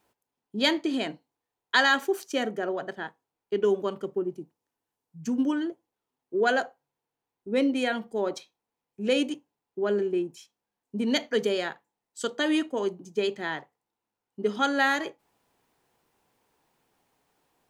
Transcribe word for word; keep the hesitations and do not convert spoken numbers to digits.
yanti hen ala fof ciergal wadata e dow gonka politique jumbul wala wendiyankoje leydi wala leydi ndi neddo jeya so tawi ko jeytare ndi hollare